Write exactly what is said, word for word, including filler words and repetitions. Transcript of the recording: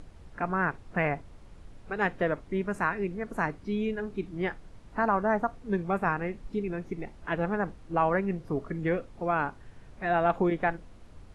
ก็มากแต่มันอาจจะแบบมีภาษาอื่นเนี่ยภาษาจีนอังกฤษเนี่ยถ้าเราได้สักหนึ่งภาษาในจีนหรืออังกฤษเนี่ยอาจจะทำให้เราได้เงินสูงขึ้นเยอะเพราะว่าเวลาเราคุยกัน